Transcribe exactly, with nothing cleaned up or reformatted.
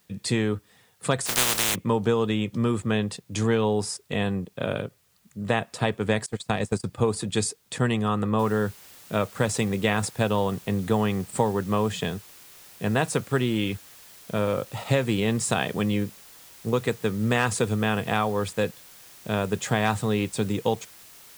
to flexibility, mobility, movement, drills, and uh, that type of exercise, as opposed to just turning on the motor, uh, pressing the gas pedal, and, and going forward motion. And that's a pretty uh, heavy insight when you look at the massive amount of hours that uh, the triathletes or the ultra